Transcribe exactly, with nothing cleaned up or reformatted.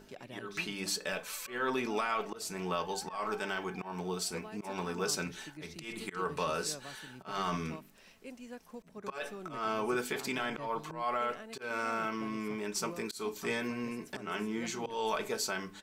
earpiece at fairly loud listening levels, louder than I would normally listen. Normally listen. I did hear a buzz. Um, but uh, with a fifty-nine dollar product um, and something so thin and unusual, I guess I'm